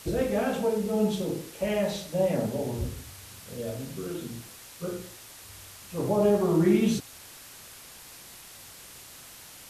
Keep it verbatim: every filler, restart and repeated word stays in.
Say, guys, what are you doing so cast down? What was it? Yeah, in prison. But for whatever reason,